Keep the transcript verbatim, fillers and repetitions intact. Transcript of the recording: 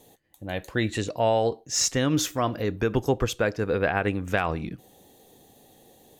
and I preach is all stems from a biblical perspective of adding value.